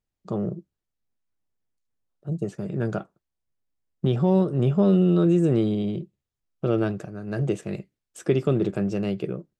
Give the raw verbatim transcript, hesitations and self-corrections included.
かもう、なんていうんですかね、なんか、日本、日本のディズニーほどなんかな、なんていうんですかね、作り込んでる感じじゃないけど、